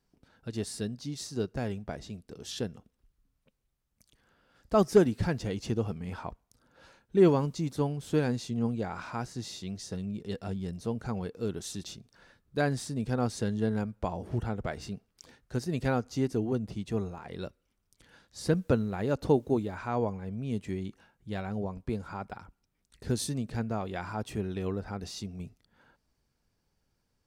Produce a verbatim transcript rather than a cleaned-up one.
而且神迹式的带领百姓得胜了。到这里看起来一切都很美好。列王纪中虽然形容亚哈是行神眼中看为恶的事情，但是你看到神仍然保护他的百姓。可是你看到接着问题就来了，神本来要透过亚哈王来灭绝亚兰王便哈达，可是你看到亚哈却留了他的性命。